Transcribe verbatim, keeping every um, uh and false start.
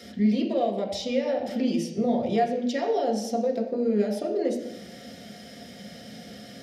либо вообще флис. Но я замечала за собой такую особенность.